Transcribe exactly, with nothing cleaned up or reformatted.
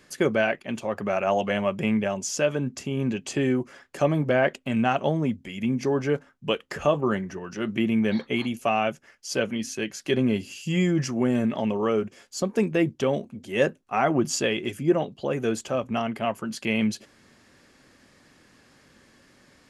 Let's go back and talk about Alabama being down seventeen to two, coming back and not only beating Georgia, but covering Georgia, beating them eighty-five seventy-six, getting a huge win on the road, something they don't get. I would say if you don't play those tough non-conference games,